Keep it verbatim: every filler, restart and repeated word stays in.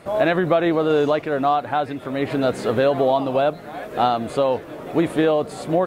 And everybody, whether they like it or not, has information that's available on the web. Um, so we feel it's more